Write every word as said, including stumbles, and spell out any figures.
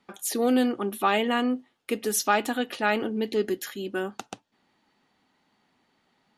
Aktionen und Weilern gibt es weitere Klein- und Mittelbetriebe.